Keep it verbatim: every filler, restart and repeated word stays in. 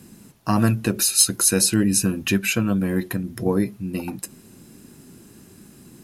Amenhotep's successor is an Egyptian-American boy named